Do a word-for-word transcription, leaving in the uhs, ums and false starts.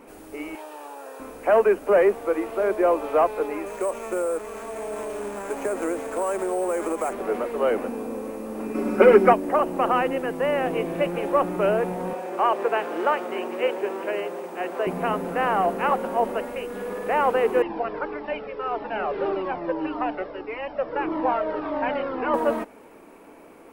He held his place, but he slowed the others up, and he's got uh, the Cesaris climbing all over the back of him at the moment. Who's got Prost behind him, and there is Nicky Rosberg after that lightning engine change as they come now out of the heat. Now they're doing one hundred eighty miles an hour, building up to two hundred at the end of lap one, and it's Nelson.